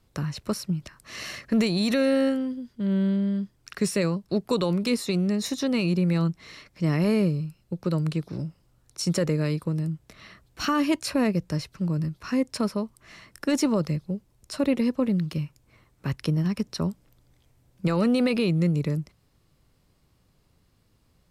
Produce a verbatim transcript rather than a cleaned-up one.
싶었습니다. 근데 일은 음, 글쎄요. 웃고 넘길 수 있는 수준의 일이면 그냥 에이 웃고 넘기고 진짜 내가 이거는 파헤쳐야겠다 싶은 거는 파헤쳐서 끄집어내고 처리를 해버리는 게 맞기는 하겠죠. 영은님에게 있는 일은